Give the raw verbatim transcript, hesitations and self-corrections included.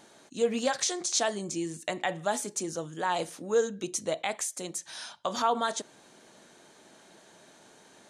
Your reaction to challenges and adversities of life will be to the extent of how much